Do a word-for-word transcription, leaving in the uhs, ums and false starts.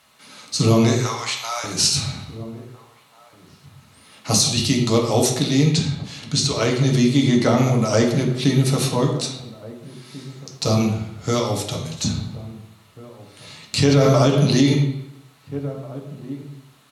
Solange er euch nahe ist. Hast du dich gegen Gott aufgelehnt? Bist du eigene Wege gegangen und eigene Pläne verfolgt? Dann hör auf damit. Kehr deinem alten Leben